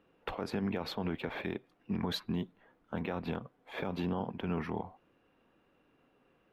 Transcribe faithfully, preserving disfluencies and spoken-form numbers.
Troisième garçon de café: Mosny, un gardien: Ferdinand de nos jours.